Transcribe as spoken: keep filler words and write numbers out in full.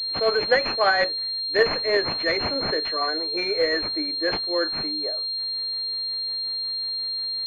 So this next slide, this is Jason Citron. He is the Discord C E O.